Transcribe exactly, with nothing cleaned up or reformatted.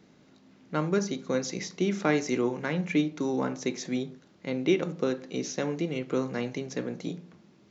Number sequence IS T five Zero nine three two one six V and Date of birth IS seventeen April nineteen seventy